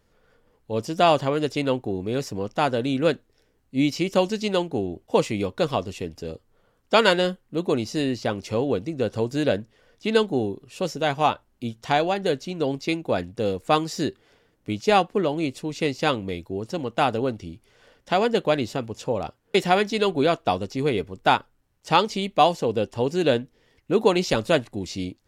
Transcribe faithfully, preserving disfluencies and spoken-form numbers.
我知道台湾的金融股没有什么大的利润，与其投资金融股，或许有更好的选择。当然呢，如果你是想求稳定的投资人，金融股说实在话，以台湾的金融监管的方式，比较不容易出现像美国这么大的问题。台湾的管理算不错啦，所以台湾金融股要倒的机会也不大。长期保守的投资人，如果你想赚股息，